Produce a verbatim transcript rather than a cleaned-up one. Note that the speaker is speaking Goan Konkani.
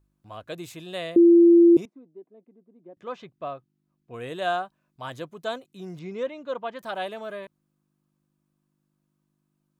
म्हाका दिशिल्लें ह्याच विद्येंतलें कितें तरी घेतलों शिकपाक, पळयल्या म्हाज्या पुतान इंजिनियरिंग करपाचें थारायलें मरे.